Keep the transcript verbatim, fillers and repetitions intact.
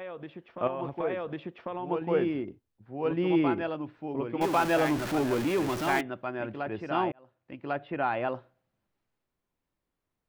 deixa eu te falar oh, uma Rafael, coisa. deixa eu te falar uma, uma coisa. Ali. Vou ali. Uma panela no fogo ali. Uma panela no fogo ali, uma carne na panela de pressão. Tem que ir lá tirar ela. Tem que ir lá tirar ela.